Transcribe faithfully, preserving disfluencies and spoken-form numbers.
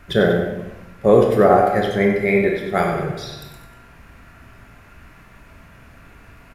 Turn. Post rock has maintained its prominence.